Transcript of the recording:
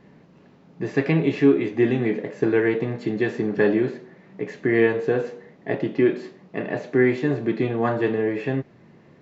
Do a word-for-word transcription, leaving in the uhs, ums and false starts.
The second issue is dealing with accelerating changes in values, experiences, attitudes and aspirations between one generation